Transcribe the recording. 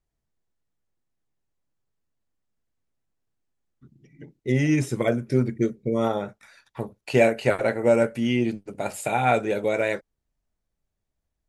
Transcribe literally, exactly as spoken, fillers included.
Isso, vale tudo, que, com a, com- que, era- que era com a Glória Pires do passado, e agora é.